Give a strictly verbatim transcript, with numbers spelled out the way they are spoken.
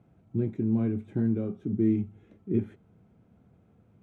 Lincoln might have turned out to be if